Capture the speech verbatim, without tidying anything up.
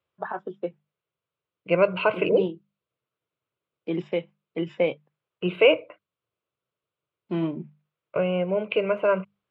بحرف الف. جماد بحرف الايه؟ الايه الف الفاء. الفاء. امم ممكن مثلا